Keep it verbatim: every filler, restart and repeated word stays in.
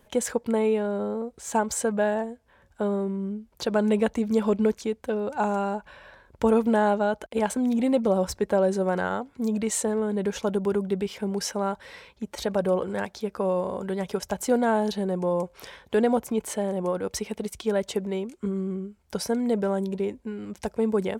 je schopnej uh, sám sebe um, třeba negativně hodnotit uh, a porovnávat. Já jsem nikdy nebyla hospitalizovaná, nikdy jsem nedošla do bodu, kdybych musela jít třeba do, nějaký, jako, do nějakého stacionáře nebo do nemocnice nebo do psychiatrické léčebny. Mm, to jsem nebyla nikdy mm, v takovém bodě.